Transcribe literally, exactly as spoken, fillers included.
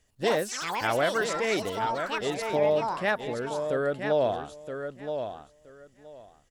This, however stated, is called Kepler's third law.